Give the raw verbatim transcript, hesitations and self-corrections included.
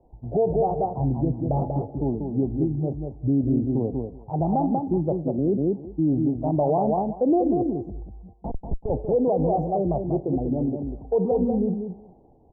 Go back and get back your soul, your business building soul. And among the things that you need is number one, a name. So when was the last time I put my name? Or do I need